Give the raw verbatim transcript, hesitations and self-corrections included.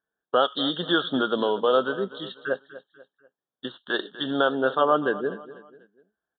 Ben iyi gidiyorsun dedim ama bana dedin ki işte işte bilmem ne falan dedin.